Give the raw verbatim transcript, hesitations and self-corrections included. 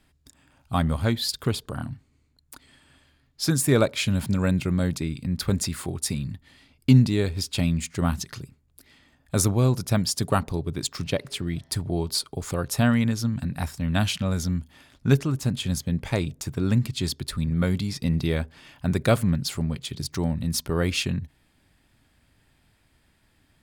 I'm your host, Chris Brown. Since the election of Narendra Modi in twenty fourteen, India has changed dramatically. As the world attempts to grapple with its trajectory towards authoritarianism and ethno-nationalism, little attention has been paid to the linkages between Modi's India and the governments from which it has drawn inspiration.